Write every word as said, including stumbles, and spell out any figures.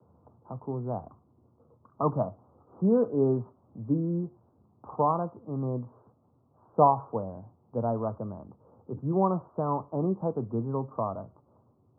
How cool is that? Okay, here is the product image software that I recommend. If you want to sell any type of digital product,